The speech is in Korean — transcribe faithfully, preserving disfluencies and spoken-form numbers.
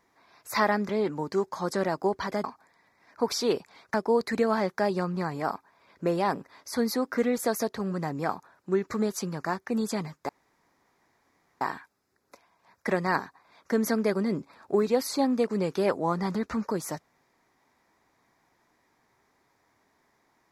사람들을 모두 거절하고 받아 혹시 하고 두려워할까 염려하여 매양 손수 글을 써서 동문하며 물품의 증여가 끊이지 않았다. 그러나 금성대군은 오히려 수양대군에게 원한을 품고 있었다.